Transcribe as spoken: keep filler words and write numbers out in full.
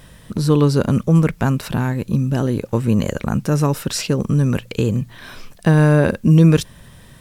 zullen ze een onderpand vragen in België of in Nederland. Dat is al verschil nummer één. Uh, nummer